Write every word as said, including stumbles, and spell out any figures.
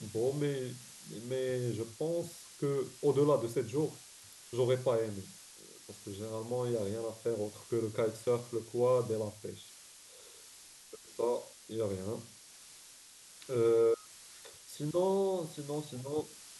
Bon, mais, mais je pense que au-delà de sept jours, j'aurais pas aimé. Euh, Parce que généralement, il n'y a rien à faire autre que le kitesurf, le quad et la pêche. Ça, il n'y a rien. Euh, sinon, sinon, sinon.